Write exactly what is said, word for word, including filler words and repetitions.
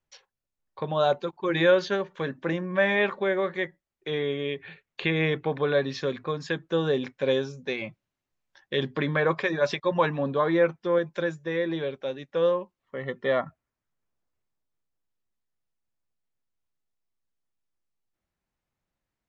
Como dato curioso, fue el primer juego que, eh, que popularizó el concepto del tres D. El primero que dio así como el mundo abierto en tres D, libertad y todo, fue G T A.